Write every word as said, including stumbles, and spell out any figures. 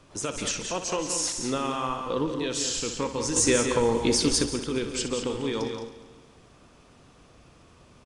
zapiszą. Patrząc na również propozycję, jaką instytucje kultury przygotowują